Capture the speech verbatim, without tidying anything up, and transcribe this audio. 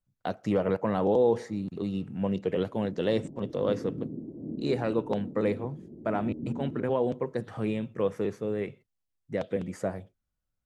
activarlas con la voz y, y monitorearlas con el teléfono y todo eso, pues. Y es algo complejo. Para mí es complejo aún porque estoy en proceso de, de aprendizaje.